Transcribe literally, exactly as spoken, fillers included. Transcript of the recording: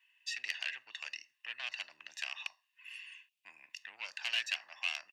心里还是不托底，不知道他能不能讲好。嗯，如果他来讲的话，